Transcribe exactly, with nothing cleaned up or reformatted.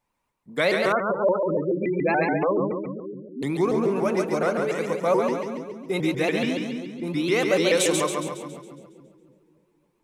gaynako o no jogi laabi mawɗi ɗi nguru ɗum waɗi ko ranɗe e ko ɓawli ɗi dari ɗi yeeɓa yeeso makko